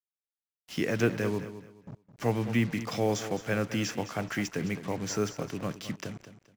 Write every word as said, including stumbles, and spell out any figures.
He added there will probably be calls for penalties for countries that make promises but do not keep them.